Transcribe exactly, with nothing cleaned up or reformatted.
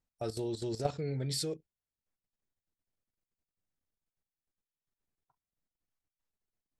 Also so Sachen, wenn ich so,